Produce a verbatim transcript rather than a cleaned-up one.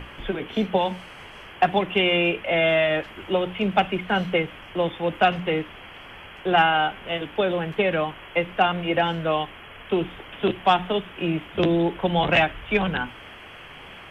su equipo, porque eh, los simpatizantes, los votantes, la, el pueblo entero está mirando sus, sus pasos y su cómo reacciona.